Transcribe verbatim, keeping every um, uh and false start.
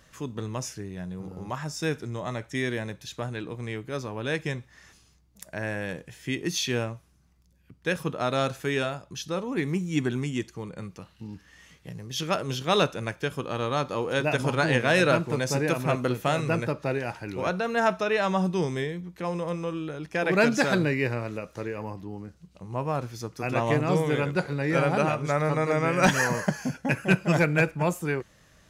فوت بالمصري يعني. وما حسيت انه انا كتير يعني بتشبهني الاغنية وكذا، ولكن آه في اشياء بتاخد قرار فيها مش ضروري مية بالمية تكون انت. يعني مش غ... مش غلط انك تاخد قرارات اوقات تاخد رأي غيرك وناس تفهم بالفن. قدمتها بطريقة حلوة وقدمناها بطريقة مهضومة، كونه انه الكاركتر ورندح لنا اياها هلا بطريقة مهضومة. ما بعرف اذا بتطلع مهضومة. انا كان قصدي رندح لنا اياها هلا. لا لا لا لا غنيت مصري